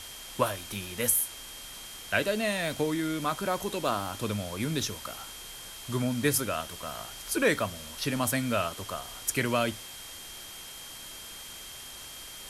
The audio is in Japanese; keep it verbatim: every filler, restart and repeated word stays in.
ワイティー です。大体ね、こういう枕言葉とでも言うんでしょうか。愚問ですがとか、失礼かもしれませんがとかつける場合、